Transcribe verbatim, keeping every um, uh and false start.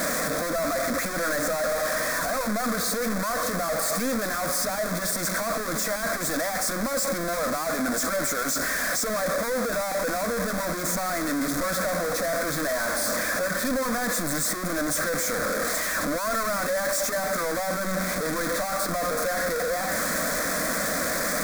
pulled out my computer, and I thought, I don't remember seeing much about Stephen outside of just these couple of chapters in Acts. There must be more about him in the Scriptures. So I pulled it up, and other than what we find in these first couple of chapters in Acts, there are two more mentions of Stephen in the Scripture. One around Acts chapter eleven, where he talks about the fact that Acts